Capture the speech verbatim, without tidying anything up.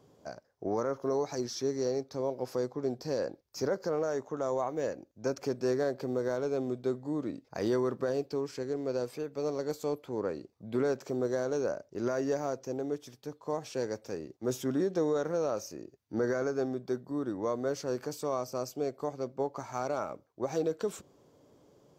wararkuna waxay sheegayaan in toban qof ay ku dhinteen tiro kalena ay ku dhaawacmeen dadka deegaanka magaalada Muduguri ayaa warbaahinta u sheegay madaafiic badan laga soo tuuray duleedka magaalada ilaa iyo haatan ma jirto koox sheegatay mas'uuliyadda weeraradaasi magaalada Muduguri waa meesha ay ka soo aasaasmeen kooxda Boko Haram waxayna ka